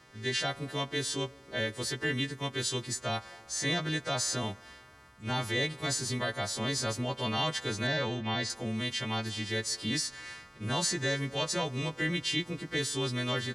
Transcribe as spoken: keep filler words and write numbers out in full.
deixar com que uma pessoa, é, que você permita que uma pessoa que está sem habilitação navegue com essas embarcações, as motonáuticas, né, ou mais comumente chamadas de jet skis. Não se deve, em hipótese alguma, permitir com que pessoas menores de